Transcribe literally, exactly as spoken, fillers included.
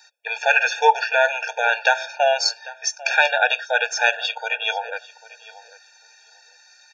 Im Falle des vorgeschlagenen globalen Dachfonds ist keine adäquate zeitliche Koordinierung möglich.